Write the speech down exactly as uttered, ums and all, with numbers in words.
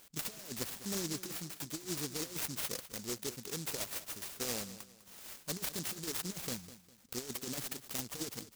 Besides, a family with different degrees of relationship and with different interests is formed, and this contributes nothing towards domestic tranquility.